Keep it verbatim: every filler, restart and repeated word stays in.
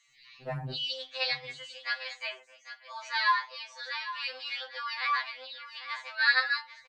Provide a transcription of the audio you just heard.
y que las necesita crecer. O sea, eso de que, mira, te voy a dejar el niño un fin de semana